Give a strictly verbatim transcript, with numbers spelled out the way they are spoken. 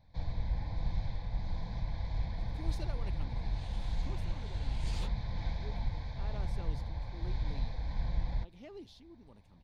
Of course they don't want to come here. Of course they don't want to go to New Zealand. We've made ourselves completely... Like, Helly, she wouldn't want to come